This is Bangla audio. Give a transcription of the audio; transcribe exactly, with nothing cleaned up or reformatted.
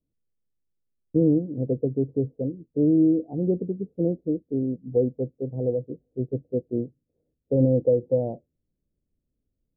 হুম, এটা একটা গুড কোয়েশ্চেন। তুই আমি যতটুকু শুনেছি তুই বই পড়তে ভালোবাসিস। সেই ক্ষেত্রে তুই ট্রেনের কয়েকটা